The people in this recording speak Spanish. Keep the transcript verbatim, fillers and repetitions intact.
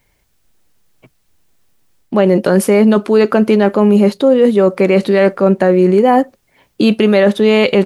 Bueno, entonces no pude continuar con mis estudios. Yo quería estudiar contabilidad y primero estudié el